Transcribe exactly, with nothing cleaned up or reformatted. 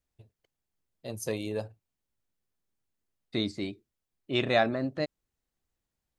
enseguida. Sí, sí. Y realmente